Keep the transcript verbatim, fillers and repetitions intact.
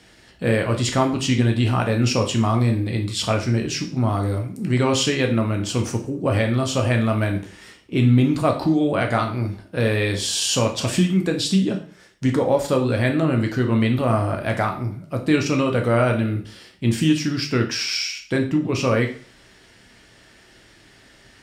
Og discountbutikkerne, de har et andet sortiment end, end de traditionelle supermarkeder. Vi kan også se, at når man som forbruger handler, så handler man en mindre kurv ad gangen. Så trafikken, den stiger. Vi går oftere ud og handler, men vi køber mindre ad gangen. Og det er jo sådan noget, der gør, at en, en fireogtyve styks, den duer så ikke.